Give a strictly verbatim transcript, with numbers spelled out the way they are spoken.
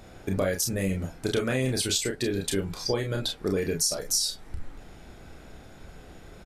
By its name, the domain is restricted to employment-related sites.